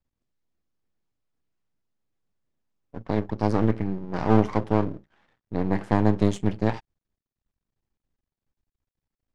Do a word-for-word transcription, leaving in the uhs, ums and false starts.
طيب كنت عايز أقول لك إن أول خطوة لإنك فعلًا تعيش مرتاح